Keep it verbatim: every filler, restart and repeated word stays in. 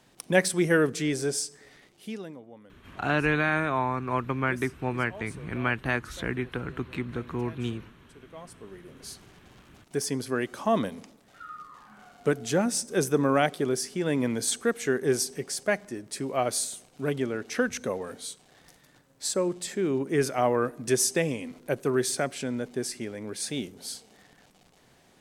Next, we hear of Jesus healing a woman. I rely on automatic formatting in my text editor to keep the code neat. To the gospel readings. This seems very common. But just as the miraculous healing in the scripture is expected to us regular churchgoers, so too is our disdain at the reception that this healing receives.